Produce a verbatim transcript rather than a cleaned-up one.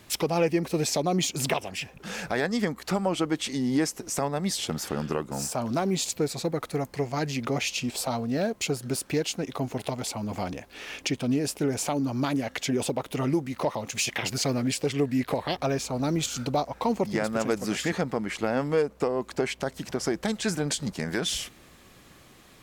Doskonale wiem, kto to jest saunamistrz, zgadzam się. A ja nie wiem, kto może być i jest saunamistrzem swoją drogą. Saunamistrz to jest osoba, która prowadzi gości w saunie przez bezpieczne i komfortowe saunowanie. Czyli to nie jest tyle saunamaniak, czyli osoba, która lubi i kocha. Oczywiście każdy saunamistrz też lubi i kocha, ale saunamistrz dba o komfort i Ja nawet z uśmiechem pomyślałem, to ktoś taki, kto sobie tańczy z ręcznikiem, wiesz?